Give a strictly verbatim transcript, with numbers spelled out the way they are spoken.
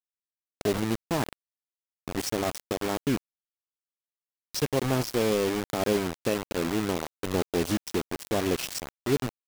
comunitaria, dice la la Bibbia. Se formează un care un centru lună în opoziție cu soarele și Saturn,